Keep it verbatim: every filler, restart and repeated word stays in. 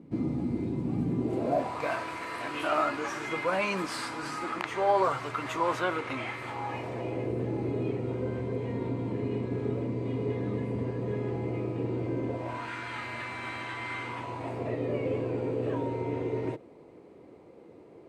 Okay. And uh, this is the brains, this is the controller that controls everything.